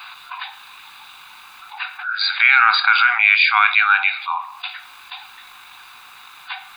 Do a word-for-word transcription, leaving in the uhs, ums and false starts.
Сбер, расскажи мне еще один анекдот.